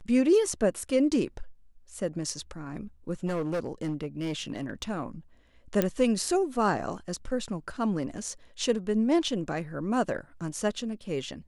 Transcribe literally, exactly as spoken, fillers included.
"Beauty is but skin deep," said Missus Prime, with no little indignation in her tone. That a thing so vile as personal comeliness should have been mentioned by her mother on such an occasion